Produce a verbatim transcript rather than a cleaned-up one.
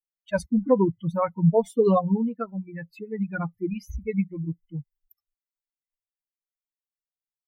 Ciascun prodotto sarà composto da un'unica combinazione di caratteristiche di prodotto.